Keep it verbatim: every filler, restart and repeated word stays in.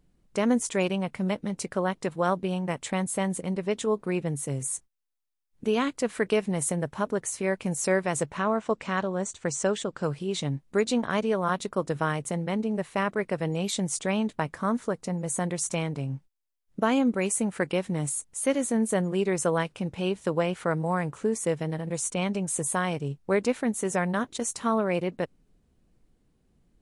demonstrating a commitment to collective well-being that transcends individual grievances. The act of forgiveness in the public sphere can serve as a powerful catalyst for social cohesion, bridging ideological divides and mending the fabric of a nation strained by conflict and misunderstanding. By embracing forgiveness, citizens and leaders alike can pave the way for a more inclusive and understanding society, where differences are not just tolerated but